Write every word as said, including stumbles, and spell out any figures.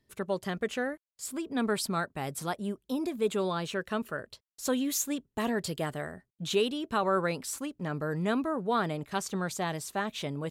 comfortable temperature, Sleep Number smart beds let you individualize your comfort, so you sleep better together. J D Power ranks Sleep Number number one in customer satisfaction with